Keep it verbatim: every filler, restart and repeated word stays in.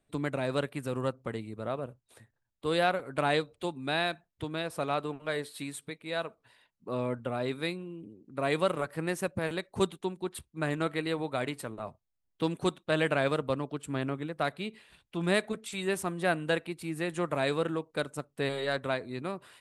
तुम्हें ड्राइवर की जरूरत पड़ेगी, बराबर। तो यार ड्राइव तो मैं तुम्हें सलाह दूंगा इस चीज पे कि यार ड्राइविंग ड्राइवर रखने से पहले खुद तुम कुछ महीनों के लिए वो गाड़ी चलाओ। तुम खुद पहले ड्राइवर बनो कुछ महीनों के लिए, ताकि तुम्हें कुछ चीजें समझे, अंदर की चीजें जो ड्राइवर लोग कर सकते हैं, या ड्राइव यू नो